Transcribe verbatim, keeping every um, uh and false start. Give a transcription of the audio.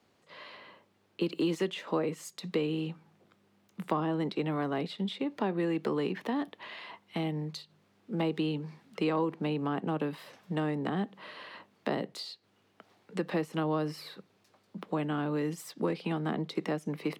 It is a choice to be violent in a relationship. I really believe that. And maybe the old me might not have known that, but the person I was when I was working on that in two thousand fifteen